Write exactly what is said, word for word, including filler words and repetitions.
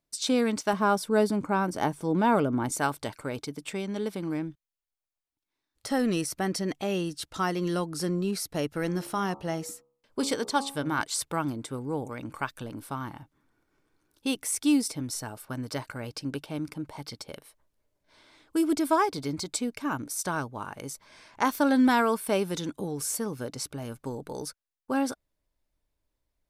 cheer into the house, Rosencrantz, Ethel, Merrill and myself decorated the tree in the living room. Tony spent an age piling logs and newspaper in the fireplace, which at the touch of a match sprung into a roaring, crackling fire. He excused himself when the decorating became competitive. We were divided into two camps, style-wise. Ethel and Merrill favoured an all-silver display of baubles, whereas